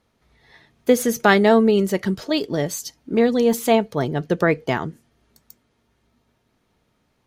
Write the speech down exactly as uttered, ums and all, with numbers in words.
This is by no means a complete list, merely a sampling of the breakdown.